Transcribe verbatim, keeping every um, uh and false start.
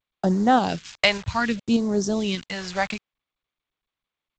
enough. And part of being resilient is recognizing